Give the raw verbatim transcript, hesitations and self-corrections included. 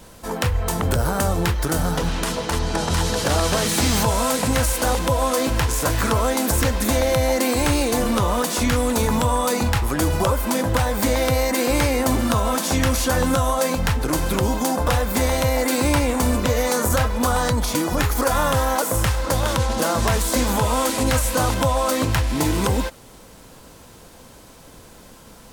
до утра. Давай сегодня с тобой закроем все двери. Ночью немой в любовь мы поверим. Ночью шальной друг другу поверим, без обманчивых фраз. Давай сегодня с тобой минут